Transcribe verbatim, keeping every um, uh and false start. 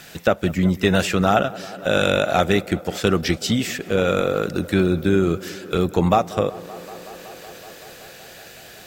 Étape d'unité nationale euh, avec pour seul objectif euh, de, de euh, combattre